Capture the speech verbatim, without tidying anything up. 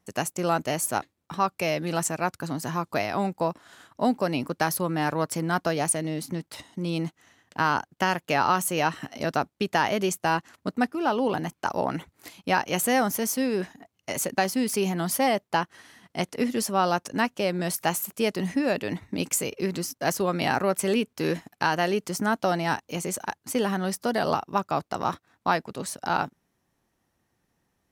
tässä tilanteessa hakee, millaisen ratkaisun se hakee. Onko, onko niin kuin tämä Suomen ja Ruotsin NATO-jäsenyys nyt niin ää, tärkeä asia, jota pitää edistää, mutta mä kyllä luulen, että on. Ja, ja se on se syy, se, tai syy siihen on se, että että Yhdysvallat näkee myös tässä tietyn hyödyn, miksi Yhdys, tai Suomi ja Ruotsi liittyy, ää, tai liittyisi NATOon, ja, ja siis sillähän olisi todella vakauttava vaikutus ää,